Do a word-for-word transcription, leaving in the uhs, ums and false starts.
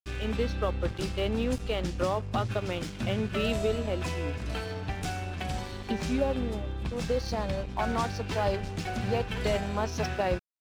in this property, then you can drop a comment and we will help you. If you are new to this channel or not subscribed yet, then must subscribe.